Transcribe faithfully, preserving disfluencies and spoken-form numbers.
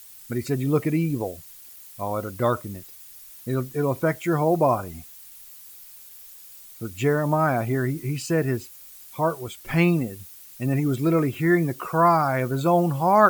But he said, you look at evil. Oh, it'll darken it. It'll, it'll affect your whole body. So Jeremiah here, he, he said his heart was pained, and that he was literally hearing the cry of his own heart.